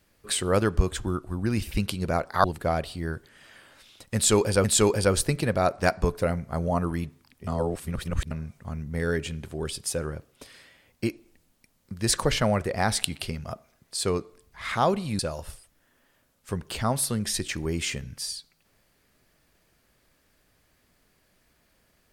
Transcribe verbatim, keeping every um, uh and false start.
or other books, we're we're really thinking about our will of God here. And so as I and so as I was thinking about that book that I'm, I want to read, our you know, you know on, on marriage and divorce, et cetera, it this question I wanted to ask you came up. So how do you self from counseling situations